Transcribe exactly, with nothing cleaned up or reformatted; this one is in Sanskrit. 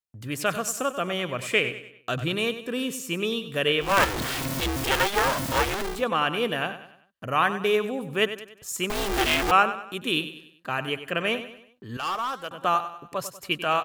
द्विसहस्रतमे वर्षे अभिनेत्री सिमी गरेवाल् इत्यनया आयोज्यमानेन राण्डेवु विथ् सिमी गरेवाल् इति कार्यक्रमे लारा दत्ता उपस्थिता